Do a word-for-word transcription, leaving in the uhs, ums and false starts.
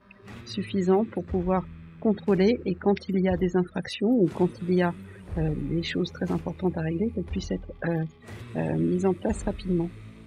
suffisant pour pouvoir contrôler, et quand il y a des infractions ou quand il y a euh, des choses très importantes à régler, qu'elles puissent être euh, euh, mises en place rapidement.